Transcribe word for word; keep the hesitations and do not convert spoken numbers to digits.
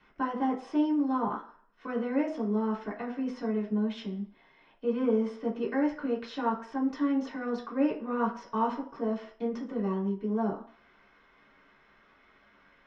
By that same law, for there is a law for every sort of motion, it is that the earthquake shock sometimes hurls great rocks off a cliff into the valley below.